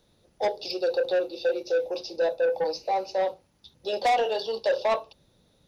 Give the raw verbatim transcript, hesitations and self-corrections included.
opt judecători diferiți ai Curții de Apel Constanța, din care rezultă faptul